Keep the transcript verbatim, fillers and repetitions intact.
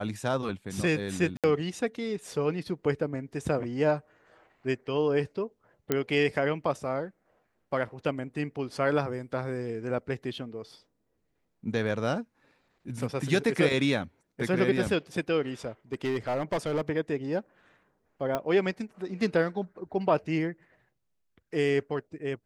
analizado el Se, se fenómeno. teoriza que Sony supuestamente sabía de todo esto, pero que dejaron pasar para justamente impulsar las ventas de, de la PlayStation dos. ¿De verdad? O sea, se- Yo te eso, creería, te eso es lo que te- creería. se, se teoriza, de que dejaron pasar la piratería para, obviamente int- intentaron com- combatir eh, por, eh,